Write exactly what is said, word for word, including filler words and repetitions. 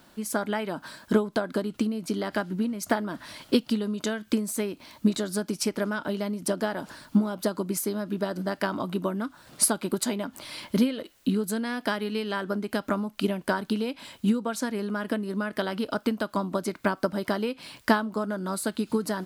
सर्लाही र रौतहट गरी तीनै जिल्लाका विभिन्न स्थानमा एक किलोमिटर तीन सय मिटर जति क्षेत्रमा ऐलानी जग्गा र मुआब्जाको विषयमा विवाद हुँदा काम अघि बढ्न सकेको छैन। रेल योजना कार्यालय लालबन्दीका प्रमुख किरण कार्कीले यो वर्ष रेलमार्ग निर्माणका लागि अत्यन्त कम बजेट प्राप्त भएकाले काम गर्न नसकेको जान